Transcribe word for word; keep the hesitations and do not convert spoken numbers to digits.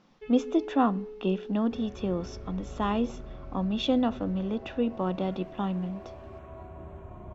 Mister Trump gave no details on the size or mission of a military border deployment.